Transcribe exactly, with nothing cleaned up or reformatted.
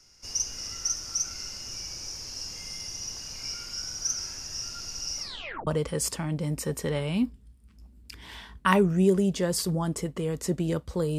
What it has turned into today. I really just wanted there to be a place